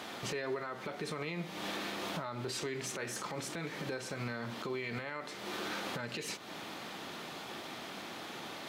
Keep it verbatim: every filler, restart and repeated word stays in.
So yeah, when I plug this one in, um, the swing stays constant. It doesn't uh, go in and out. Uh, just